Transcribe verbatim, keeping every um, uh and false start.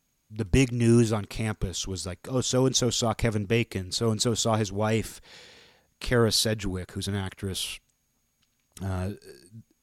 the big news on campus was like, oh, so-and-so saw Kevin Bacon, so-and-so saw his wife, Kara Sedgwick, who's an actress. Uh,